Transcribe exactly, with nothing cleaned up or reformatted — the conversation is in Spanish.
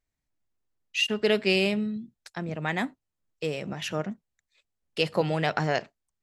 Yo creo que mm, a mi hermana eh, mayor, que es como una, a ver,